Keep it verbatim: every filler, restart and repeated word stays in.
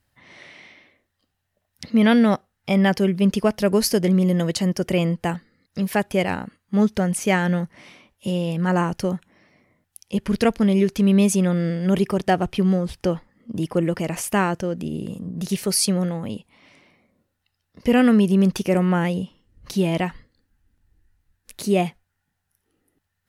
Mio nonno è nato il ventiquattro agosto del millenovecentotrenta, infatti era molto anziano e malato e purtroppo negli ultimi mesi non, non ricordava più molto di quello che era stato, di, di chi fossimo noi. Però non mi dimenticherò mai chi era, chi è.